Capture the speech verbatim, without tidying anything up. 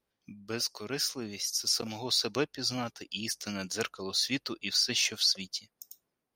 Безкорисливість – це самого себе пізнати, істинне дзеркало світу і все, що в світі.